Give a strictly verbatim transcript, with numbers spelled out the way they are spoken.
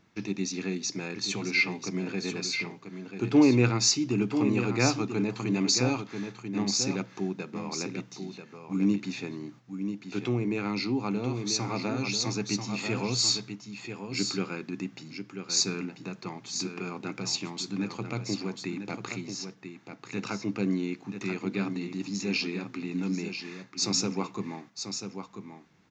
Je t'ai désiré, Ismaël, sur le champ, comme une révélation. Peut-on aimer ainsi, dès le premier regard, reconnaître une âme sœur? Non, c'est la peau d'abord, l'appétit, ou une épiphanie. Peut-on aimer un jour, alors, sans ravage, sans appétit féroce? Je pleurais de dépit, seul, d'attente, de peur, d'impatience, de n'être pas convoité, pas prise, d'être accompagné, écouté, regardé, dévisagé, appelé, nommé, sans savoir comment, sans savoir comment.